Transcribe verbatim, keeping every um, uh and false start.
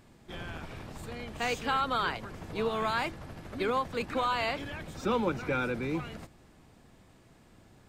Hey, Carmine, you all right? You're awfully quiet. Someone's gotta be.